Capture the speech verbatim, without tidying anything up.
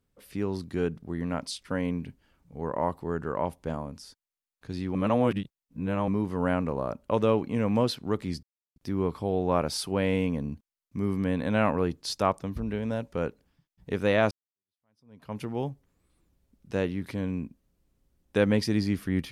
feels good, where you're not strained or awkward or off balance. Because you, I don't want to then I'll move around a lot. Although, you know, most rookies do a whole lot of swaying and movement, and I don't really stop them from doing that. But if they ask, find something comfortable that you can, that makes it easy for you to